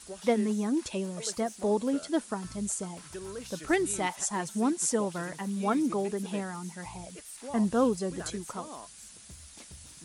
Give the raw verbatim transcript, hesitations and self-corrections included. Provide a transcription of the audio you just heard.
Then the young tailor stepped boldly to the front and said, "The princess has one silver and one golden hair on her head, and those are the two colors."